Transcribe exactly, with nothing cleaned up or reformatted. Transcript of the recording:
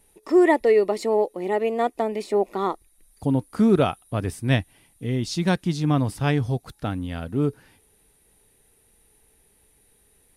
クーラという場所をお選びになったんでしょうか？このクーラはですね、えー、石垣島の最北端にある